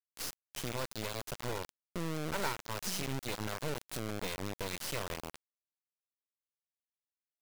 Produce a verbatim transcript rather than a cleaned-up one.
生活质量较好。嗯。啊，若心情若好，自然就会少年。